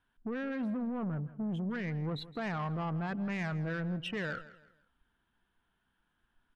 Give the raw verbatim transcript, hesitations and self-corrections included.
Where is the woman whose ring was found on that man there in the chair?"